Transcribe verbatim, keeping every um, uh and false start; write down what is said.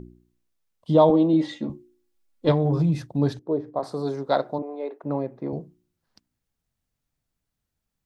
que ao início é um risco, mas depois passas a jogar com dinheiro que não é teu.